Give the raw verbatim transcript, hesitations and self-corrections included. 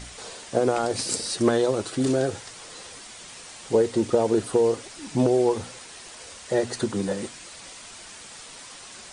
a nice male and female, waiting probably for more eggs to be laid.